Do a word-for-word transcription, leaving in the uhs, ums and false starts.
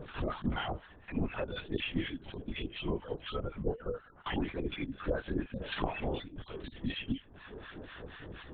mouth and other issues with the issue of I think the president is following those issues.